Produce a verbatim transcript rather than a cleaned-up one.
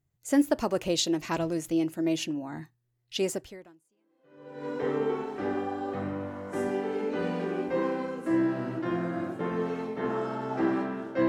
Since the publication of How to Lose the Information War, she has appeared on